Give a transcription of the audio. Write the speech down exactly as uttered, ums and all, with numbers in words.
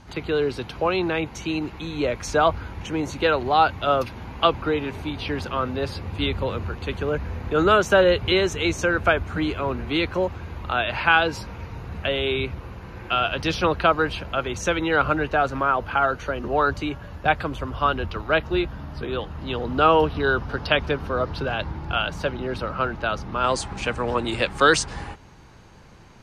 particular is a twenty nineteen E X L, which means you get a lot of upgraded features on this vehicle in particular. You'll notice that it is a certified pre-owned vehicle. Uh, it has a uh, additional coverage of a seven-year, one hundred thousand mile powertrain warranty. That comes from Honda directly, so you'll you'll know you're protected for up to that uh, seven years or one hundred thousand miles, whichever one you hit first.